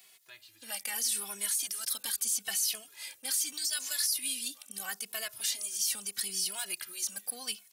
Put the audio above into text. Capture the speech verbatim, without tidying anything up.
Vacas, je vous remercie de votre participation. Merci de nous avoir suivis. Ne ratez pas la prochaine édition des prévisions avec Louise McCauley.